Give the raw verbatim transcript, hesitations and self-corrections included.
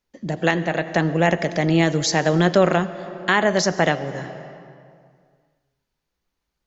de planta rectangular que tenia adossada una torre, ara desapareguda.